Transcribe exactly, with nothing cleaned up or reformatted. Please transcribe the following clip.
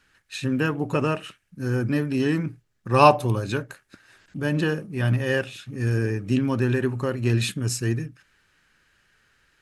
Şimdi bu kadar e, ne diyeyim rahat olacak. Bence yani eğer e, dil modelleri bu kadar gelişmeseydi